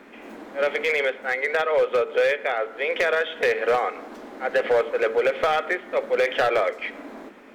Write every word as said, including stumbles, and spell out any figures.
ترافیک نیمه سنگین در آزادراه قزوین کرج تهران، حد فاصله پل فرتیس تا پل کلاک.